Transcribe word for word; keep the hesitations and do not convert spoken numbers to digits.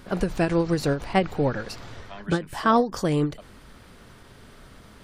of the Federal Reserve headquarters. But Powell claimed